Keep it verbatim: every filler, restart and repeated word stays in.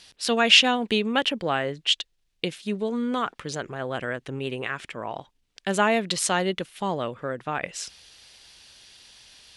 So I shall be much obliged if you will not present my letter at the meeting after all, as I have decided to follow her advice.